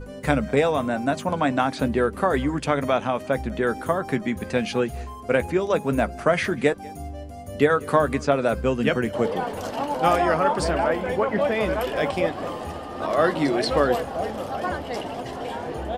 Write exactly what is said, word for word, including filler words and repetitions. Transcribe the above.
kind of bail on that. And that's one of my knocks on Derek Carr. You were talking about how effective Derek Carr could be potentially, but I feel like when that pressure gets, Derek Carr gets out of that building yep. pretty quickly. No, you're one hundred percent right. What you're saying, I can't argue as far as